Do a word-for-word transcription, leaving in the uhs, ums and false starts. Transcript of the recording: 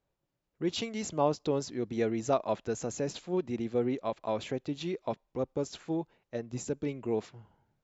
Reaching these milestones will be a result of the successful delivery of our strategy of purposeful and disciplined growth.